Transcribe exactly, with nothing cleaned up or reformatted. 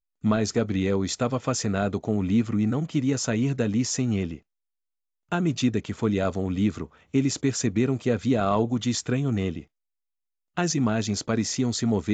Mas Gabriel estava fascinado com o livro e não queria sair dali sem ele. À medida que folheavam o livro, eles perceberam que havia algo de estranho nele. As imagens pareciam se mover